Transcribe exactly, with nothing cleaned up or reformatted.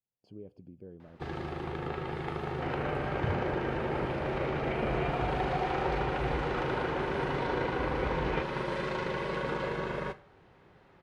So we have to be very mindful.